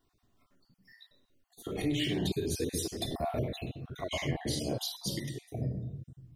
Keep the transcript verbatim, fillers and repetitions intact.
If a patient is asymptomatic, precautionary steps must be taken.